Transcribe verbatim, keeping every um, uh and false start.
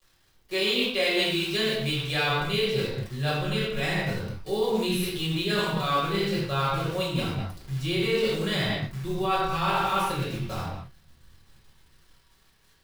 केईं टेलीविजन विज्ञापनें च लब्भने परैंत्त ओह् मिस इंडिया मुकाबले च दाखल होइयां, जेह्दे च उ'नें दूआ थाह्र हासल कीता।